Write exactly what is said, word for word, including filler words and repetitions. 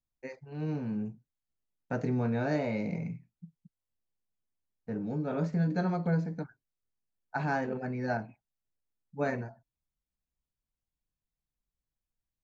Es un patrimonio de, del mundo, algo así, ahorita no me acuerdo exactamente. Ajá, de la humanidad. Bueno,